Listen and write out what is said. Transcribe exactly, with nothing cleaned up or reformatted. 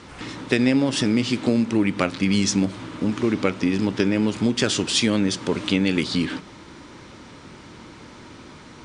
Tenemos en México un pluripartidismo, un pluripartidismo, tenemos muchas opciones por quién elegir.